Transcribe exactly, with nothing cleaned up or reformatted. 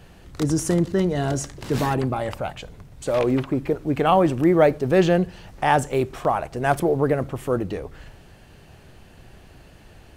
is the same thing as dividing by a fraction. So you, we, can, we can always rewrite division as a product. And that's what we're going to prefer to do.